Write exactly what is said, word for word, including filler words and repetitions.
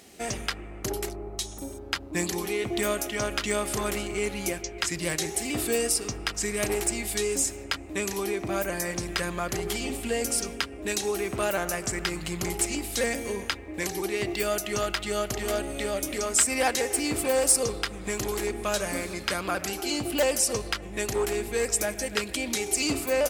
Then go there, dear, dear, dear for the area. See the identity face, see the identity face. Then go there para anytime I begin flex, oh. Then go there para like say then give me teeth, oh. Then go there, dear, dear, dear, dear, dear, dear. See the identity face, oh. Then go there para anytime I begin flex, oh. Then go there vex like say then give me teeth,